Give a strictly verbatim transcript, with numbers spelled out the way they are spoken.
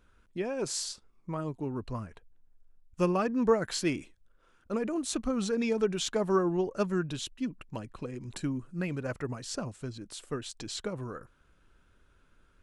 "Yes," my uncle replied. "The Leidenbrock Sea, and I don't suppose any other discoverer will ever dispute my claim to name it after myself as its first discoverer."